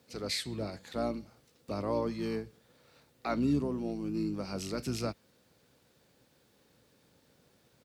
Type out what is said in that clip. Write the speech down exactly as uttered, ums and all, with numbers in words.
رسول اکرم برای امیرالمومنین و حضرت زهرا